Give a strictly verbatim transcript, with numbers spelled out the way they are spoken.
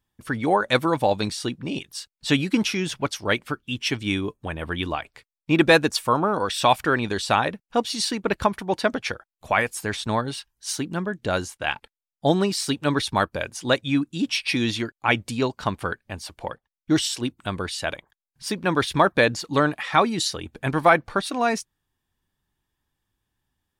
for your ever-evolving sleep needs, so you can choose what's right for each of you whenever you like. Need a bed that's firmer or softer on either side? Helps you sleep at a comfortable temperature. Quiets their snores? Sleep Number does that. Only Sleep Number smart beds let you each choose your ideal comfort and support, your Sleep Number setting. Sleep Number smart beds learn how you sleep and provide personalized